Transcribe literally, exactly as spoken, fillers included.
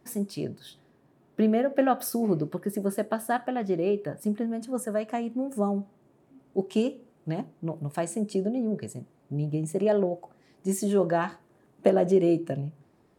sentidos. Primeiro pelo absurdo, porque se você passar pela direita, simplesmente você vai cair num vão. O que, né, não, não faz sentido nenhum, quer dizer, ninguém seria louco de se jogar pela direita, né?